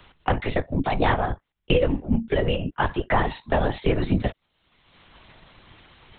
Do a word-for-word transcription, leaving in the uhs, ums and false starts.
el que s'acompanyava era un complement eficaç de les seves interpretacions.